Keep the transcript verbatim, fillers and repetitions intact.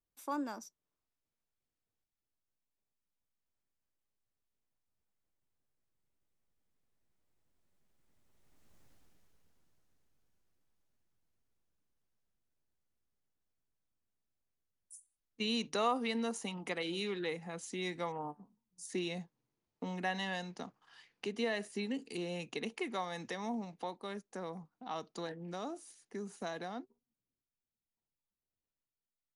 fondos. Sí, todos viéndose increíbles, así como, sí, es un gran evento. ¿Qué te iba a decir? Eh, ¿querés que comentemos un poco estos atuendos que usaron?